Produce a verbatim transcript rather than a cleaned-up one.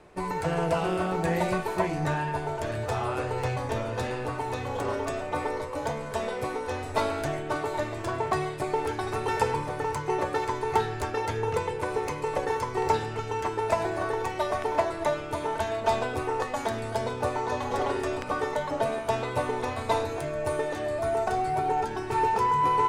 That I'm a free man and I